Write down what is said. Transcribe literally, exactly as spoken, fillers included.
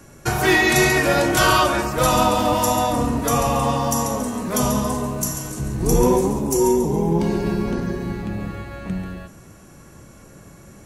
And now it's gone, gone, gone. Whoa, whoa, whoa.